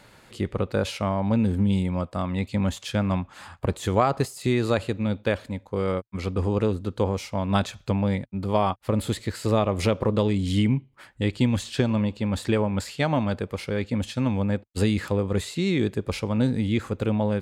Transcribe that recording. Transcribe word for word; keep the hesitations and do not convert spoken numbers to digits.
про те, що ми не вміємо там якимось чином працювати з цією західною технікою. Вже договорились до того, що начебто ми два французьких Сезара вже продали їм якимось чином, якимось лівими схемами, типу, що якимось чином вони заїхали в Росію, і типу, що вони їх отримали